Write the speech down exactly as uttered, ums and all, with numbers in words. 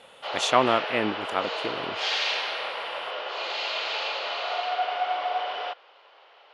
I shall not end without appealing.